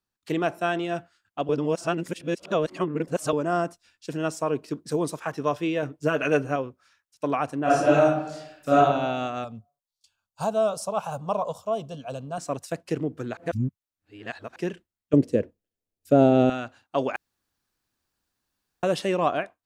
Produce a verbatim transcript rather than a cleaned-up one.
كلمات ثانيه ابغى وصلنا في شبكه ويحون من ثلاث سوانات. شفنا ناس صاروا يسوون صفحات اضافيه زاد عددها وتطلعات الناس لها. فهذا صراحه مره اخرى يدل على الناس صارت تفكر مو باللحظه هي لا تفكر لونج تيرم. ف او هذا شيء رائع